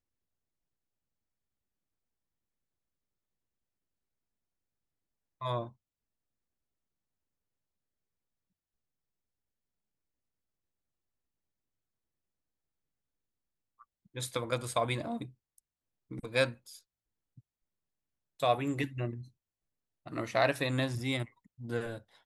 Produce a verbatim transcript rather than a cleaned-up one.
اه. لسه بجد صعبين قوي. بجد صعبين جدا. انا مش عارف ايه الناس دي يعني. بجد